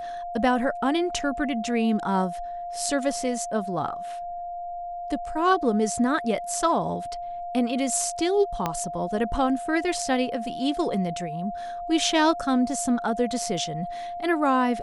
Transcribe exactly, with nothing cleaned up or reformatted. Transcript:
about her uninterpreted dream of services of love. The problem is not yet solved, and it is still possible that upon further study of the evil in the dream, we shall come to some other decision and arrive